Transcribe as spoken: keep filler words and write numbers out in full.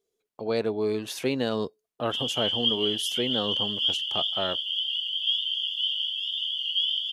away to Wolves three nil, or sorry, at home to Wolves three nil at home to Crystal Palace.